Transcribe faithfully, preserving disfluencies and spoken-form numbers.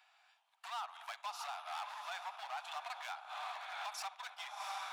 Claro, ele vai passar, a água não vai evaporar de lá para cá. Passar por aqui.